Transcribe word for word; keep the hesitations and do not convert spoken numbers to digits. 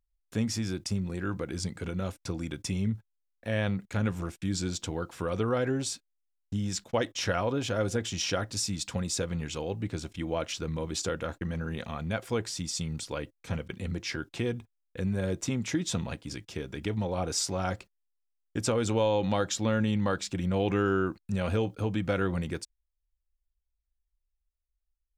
thinks he's a team leader but isn't good enough to lead a team and kind of refuses to work for other riders. He's quite childish. I was actually shocked to see he's twenty-seven years old, because if you watch the Movistar documentary on Netflix, he seems like kind of an immature kid, and the team treats him like he's a kid. They give him a lot of slack. It's always, well, Marc's learning, Marc's getting older. You know, he'll he'll be better when he gets